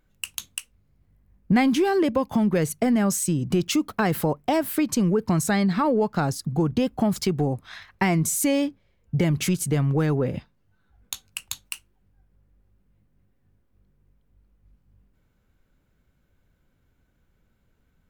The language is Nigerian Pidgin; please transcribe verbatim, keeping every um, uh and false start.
Nigeria Labour Congress N L C dey chook eye for everything wey concern how workers go dey comfortable and say dem treat dem well well.